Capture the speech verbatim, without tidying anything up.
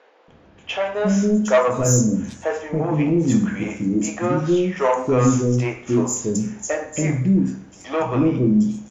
China's government has been moving to create bigger, stronger state firms and build globally.